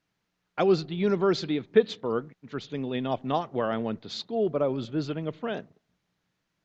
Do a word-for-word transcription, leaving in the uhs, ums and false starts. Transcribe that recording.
I was at the University of Pittsburgh, interestingly enough, not where I went to school, but I was visiting a friend.